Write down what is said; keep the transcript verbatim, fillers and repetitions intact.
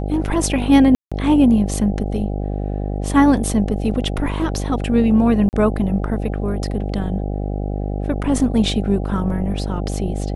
and pressed her hand in an agony of sympathy, silent sympathy which perhaps helped Ruby more than broken and perfect words could have done. For presently she grew calmer and her sobs ceased,